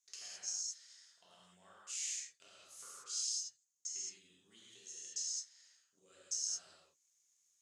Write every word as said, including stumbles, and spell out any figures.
cast on March uh, first to revisit what uh,